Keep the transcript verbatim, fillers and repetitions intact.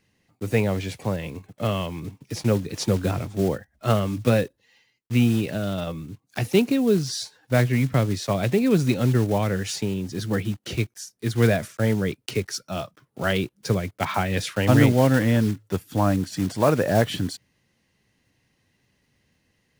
the thing I was just playing. Um, it's no, it's no God of War. Um, but the, um, I think it was Vactor. You probably saw. I think it was the underwater scenes is where he kicks, is where that frame rate kicks up, right, to like the highest frame underwater rate. Underwater and the flying scenes. A lot of the actions.